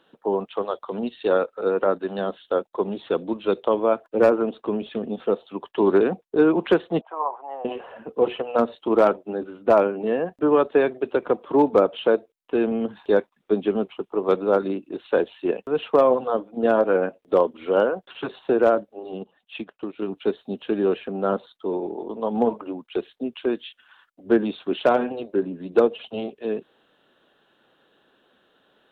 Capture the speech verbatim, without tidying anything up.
połączona Komisja Rady Miasta, Komisja Budżetowa razem z Komisją Infrastruktury. Uczestniczyło w niej osiemnastu radnych zdalnie. Była to jakby taka próba przed tym, jak będziemy przeprowadzali sesję. Wyszła ona w miarę dobrze. Wszyscy radni, ci, którzy uczestniczyli, osiemnastu, no mogli uczestniczyć, byli słyszalni, byli widoczni.